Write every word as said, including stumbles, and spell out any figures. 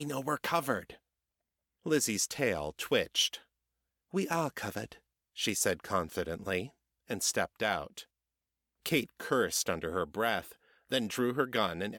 You know we're covered. Lizzie's tail twitched. We are covered, she said confidently, and stepped out. Kate cursed under her breath, then drew her gun and